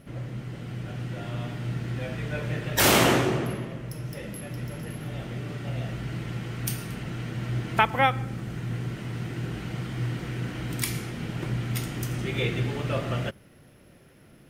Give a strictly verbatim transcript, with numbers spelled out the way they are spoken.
Taprak. Sige, di puputok.